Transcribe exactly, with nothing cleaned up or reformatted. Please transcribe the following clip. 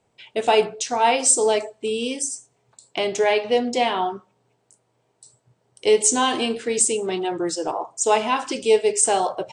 If I try select these and drag them down, it's not increasing my numbers at all. So I have to give Excel a